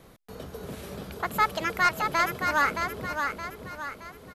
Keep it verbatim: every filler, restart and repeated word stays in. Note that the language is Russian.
Подсадки на карте, даст два.